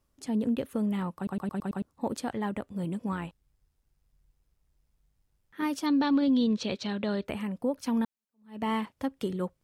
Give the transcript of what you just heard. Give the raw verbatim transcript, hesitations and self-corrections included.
cho những địa phương nào có, có, có, có, có hỗ trợ lao động người nước ngoài. hai trăm ba mươi nghìn trẻ chào đời tại Hàn Quốc trong năm hai không hai ba, thấp kỷ lục.